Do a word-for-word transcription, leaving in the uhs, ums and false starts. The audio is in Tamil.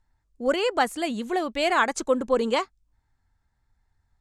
ஒரே பஸ்ல இவ்வளவு பேர அடச்சு கொண்டு போறீங்க.